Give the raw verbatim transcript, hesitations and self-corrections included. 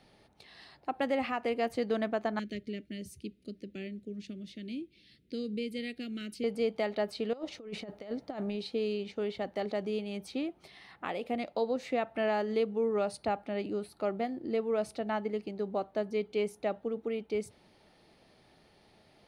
তো আপনাদের হাতের কাছে ধনেপাতা না থাকলে আপনারা স্কিপ করতে পারেন, কোনো সমস্যা নেই। তো ভেজে রাখা মাছে যে তেলটা ছিল সরিষার তেল, তো আমি সেই সরিষার তেলটা দিয়ে নিয়েছি। আর এখানে অবশ্যই আপনারা লেবুর রসটা আপনারা ইউজ করবেন। লেবুর রসটা না দিলে কিন্তু ভর্তার যে টেস্টটা পুরোপুরি টেস্ট